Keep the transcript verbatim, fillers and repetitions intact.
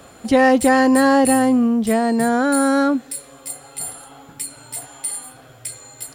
जय जनरञ्जना